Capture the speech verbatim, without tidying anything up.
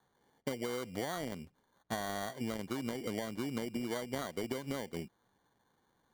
and where Brian uh, Landry may, Landry may be right now. They don't know. They,